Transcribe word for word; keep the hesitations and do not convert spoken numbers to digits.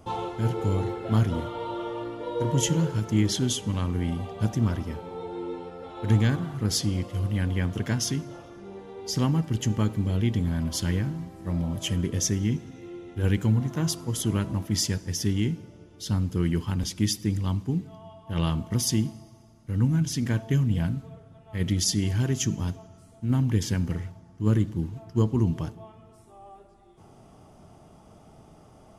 Berkor Maria. Terpujilah hati Yesus melalui hati Maria. Pendengar Resi Dihonian yang terkasih, selamat berjumpa kembali dengan saya, Romo Chenli S Y dari komunitas Postulat Novisiat S Y Santo Yohanes Gisting Lampung dalam Resi Renungan Singkat Dihonian edisi hari Jumat enam Desember dua ribu dua puluh empat.